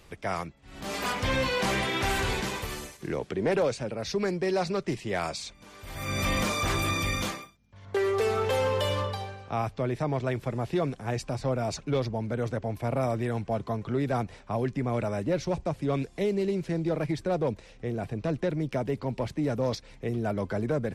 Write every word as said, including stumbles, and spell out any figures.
Lo primero es el resumen de las noticias. Actualizamos la información. A estas horas, los bomberos de Ponferrada dieron por concluida a última hora de ayer su actuación en el incendio registrado en la central térmica de Compostilla dos, en la localidad de